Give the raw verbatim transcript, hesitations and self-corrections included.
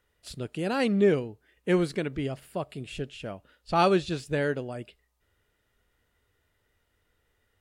Snooki, and I knew it was going to be a fucking shit show. So I was just there to like